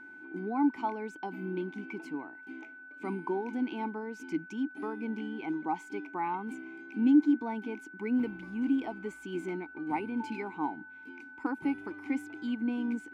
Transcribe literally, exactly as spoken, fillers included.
warm colors of Minky Couture. From golden ambers to deep burgundy and rustic browns, Minky blankets bring the beauty of the season right into your home. Perfect for crisp evenings,